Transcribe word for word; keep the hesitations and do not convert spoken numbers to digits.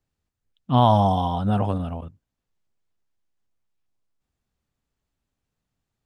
ああ、なるほど、なるほど。